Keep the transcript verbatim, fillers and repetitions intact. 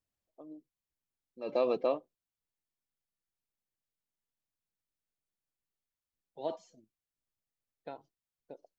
अब बताओ बताओ। बहुत सही। का, का,